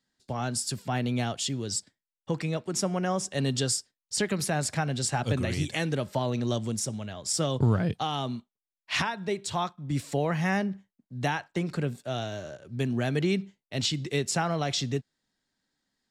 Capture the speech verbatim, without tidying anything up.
response to finding out she was hooking up with someone else, and it just circumstance kind of just happened Agreed. that he ended up falling in love with someone else. So right. um, had they talked beforehand, that thing could have uh, been remedied. And she, it sounded like she did